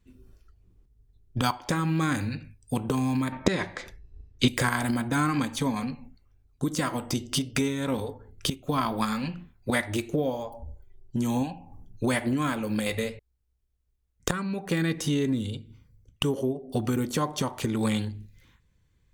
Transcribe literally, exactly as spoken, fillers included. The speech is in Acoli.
Dok tam man odongo matek i kare ma dano macon gucako tic ki gero ki kwar wang wek gikwo nyo wek nywal omede. Tam mukene tye ni tuku obedo cokcok ki lweny.